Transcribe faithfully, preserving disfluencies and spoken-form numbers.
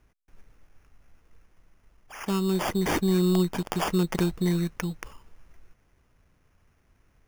Самые смешные мультики смотреть на ютуб.